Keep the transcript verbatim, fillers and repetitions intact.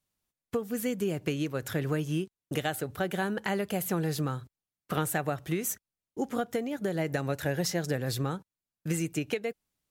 Pour vous aider à payer votre loyer grâce au programme Allocation Logement. Pour en savoir plus ou pour obtenir de l'aide dans votre recherche de logement, visitez Québec.